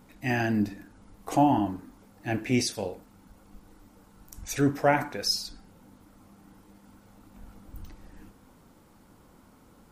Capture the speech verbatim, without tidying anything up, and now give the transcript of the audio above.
and calm and peaceful through practice.